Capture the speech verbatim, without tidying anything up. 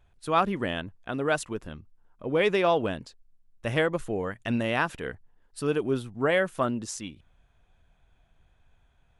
So out he ran, and the rest with him. Away they all went, the hare before, and they after, so that it was rare fun to see.